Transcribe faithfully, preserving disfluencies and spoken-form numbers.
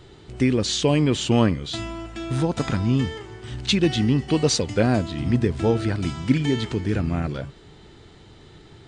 tê-la só em meus sonhos. Volta pra mim, tira de mim toda a saudade e me devolve a alegria de poder amá-la.